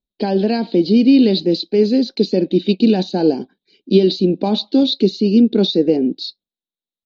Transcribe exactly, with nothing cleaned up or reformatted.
Caldrà afegir-hi les despeses que certifiqui la sala i els impostos que siguin procedents.